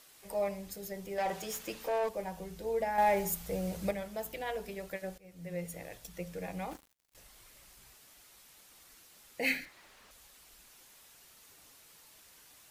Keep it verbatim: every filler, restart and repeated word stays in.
con su sentido artístico, con la cultura, este, bueno, más que nada lo que yo creo que debe ser arquitectura, ¿no?